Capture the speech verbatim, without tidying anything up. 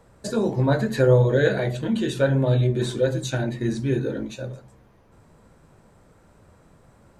مثل حکومت تراوره اکنون کشور مالی به صورت چند حزبی اداره میشود.